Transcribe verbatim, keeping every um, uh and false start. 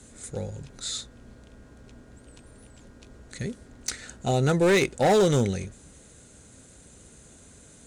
frogs. Okay. Uh, number eight, all and only.